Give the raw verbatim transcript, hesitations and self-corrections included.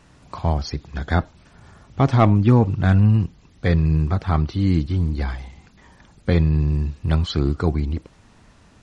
ข้อสิบนะครับพระธรรมโยบนั้นเป็นพระธรรมที่ยิ่งใหญ่เป็นหนังสือกวีนิพนธ์